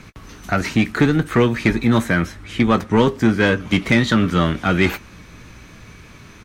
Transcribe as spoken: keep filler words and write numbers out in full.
As he couldn't prove his innocence, he was brought to the detention zone as if